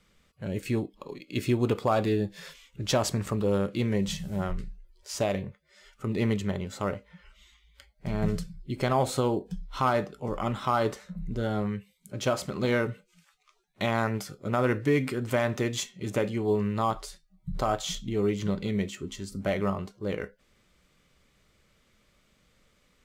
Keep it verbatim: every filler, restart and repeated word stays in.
Uh, if you if you would apply the adjustment from the image um, setting, from the image menu, sorry. And you can also hide or unhide the um, adjustment layer. And another big advantage is that you will not touch the original image, which is the background layer.